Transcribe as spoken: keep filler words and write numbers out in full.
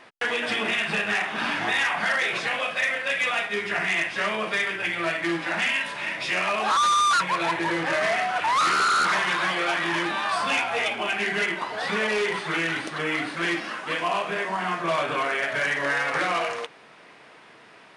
With two hands in there. Now, hurry. Show a favorite thing you like to do with your hands. Show a favorite thing you like to do with your hands. Show a thing you like to do with your hands. Show a favorite thing you like to do. Sleep, thing, one, two, three. Sleep, sleep, sleep, sleep. Give all big round applause, audience. Big round applause.